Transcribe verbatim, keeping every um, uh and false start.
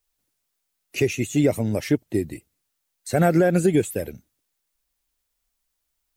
Keşikçi yaxınlaşıb dedi: "Sənədlərinizi göstərin."